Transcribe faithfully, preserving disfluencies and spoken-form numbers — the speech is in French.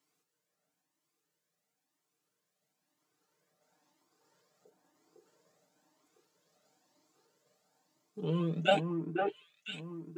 Mm, d'ac-